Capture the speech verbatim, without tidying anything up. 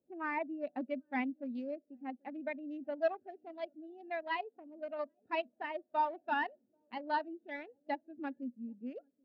Can I be a good friend for you? Because everybody needs a little person like me in their life. I'm a little pint-sized ball of fun. I love insurance just as much as you do.